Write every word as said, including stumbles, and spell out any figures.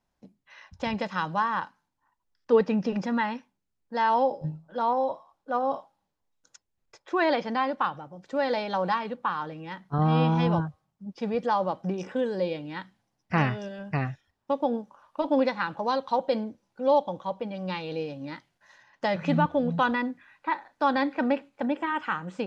แจงจะถามว่าตัวจริงๆใช่ไหมแล้วแล้วแล้วช่วยอะไรฉันได้หรือเปล่าแบบช่วยอะไรเราได้หรือเปล่าอะไรเงี้ยอ๋ให้ให้แบบอชีวิตเราแบบดีขึ้นอะไรอย่างเงี้ยเออค่ะค่ะก็คงก็คงจะถามเขาว่าเขาเป็นโรคของเขาเป็นยังไงอะไรอย่างเงี้ยแต่อืคิดว่าคงตอนมนั้นถ้าตอนนั้นจะไม่จะไม่กล้าถามสิ